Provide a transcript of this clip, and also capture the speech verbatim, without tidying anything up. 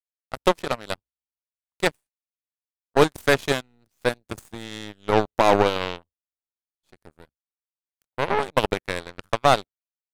הטוב של המילה. כיף. old fashion, fantasy, low power, שכזה. לא רואים הרבה כאלה, וחבל.